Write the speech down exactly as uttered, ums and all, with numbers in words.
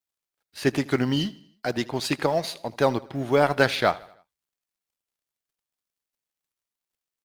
Cette économie a des conséquences en termes de pouvoir d'achat.